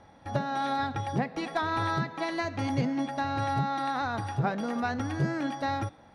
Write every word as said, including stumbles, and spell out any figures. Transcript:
ಘಟಿಕಾ ಚಲದಿ ನಿಂತ ಹನುಮಂತ